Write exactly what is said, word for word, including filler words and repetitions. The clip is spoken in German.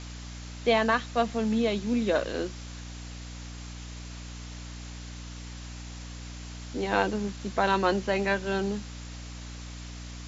der Nachbar von Mia Julia ist. Ja, das ist die Ballermann-Sängerin.